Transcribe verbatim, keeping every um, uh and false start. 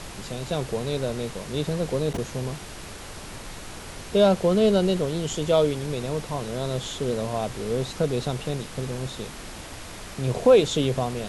以前像国内的那种，你以前在国内读书吗？对啊，国内的那种应试教育，你每年会考很多样的试的话，比如特别像偏理科的东西，你会是一方面，